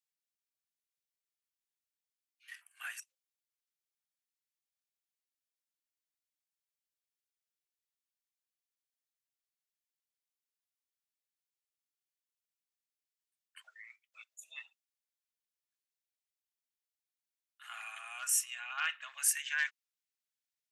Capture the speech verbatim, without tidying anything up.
Mas ah, sim. Ah, então você já é